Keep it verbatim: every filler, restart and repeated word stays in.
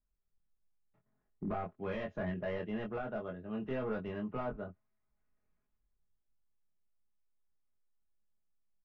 Va, pues, esa gente allá tiene plata, parece mentira, pero tienen plata.